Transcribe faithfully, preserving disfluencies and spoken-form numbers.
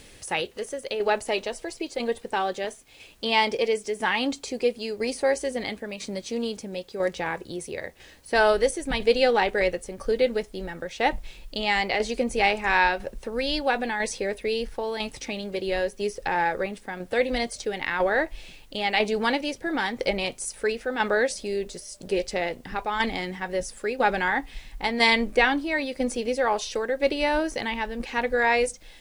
site. This is a website just for speech-language pathologists, and it is designed to give you resources and information that you need to make your job easier. So this is my video library that's included with the membership, and as you can see, I have three webinars here, three full-length training videos. These uh, range from thirty minutes to an hour, and I do one of these per month, and it's free for members. You just get to hop on and have this free webinar. And then down here you can see these are all shorter videos, and I have them categorized